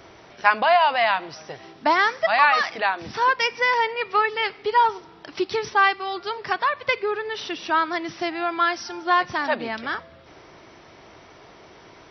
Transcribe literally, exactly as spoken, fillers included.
Sen bayağı beğenmişsin. Beğendim bayağı ama sadece hani böyle biraz fikir sahibi olduğum kadar bir de görünüşü şu an hani seviyorum aşığım zaten e, diyemem. Ki.